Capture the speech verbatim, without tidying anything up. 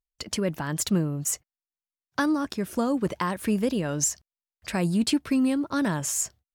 to advanced moves. Unlock your flow with ad-free videos. Try YouTube Premium on us.